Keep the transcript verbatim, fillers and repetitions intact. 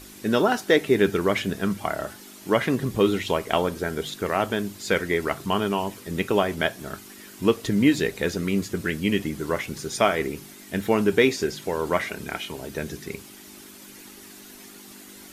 In the last decade of the Russian Empire, Russian composers like Alexander Scriabin, Sergei Rachmaninoff, and Nikolai Medtner looked to music as a means to bring unity to Russian society and form the basis for a Russian national identity.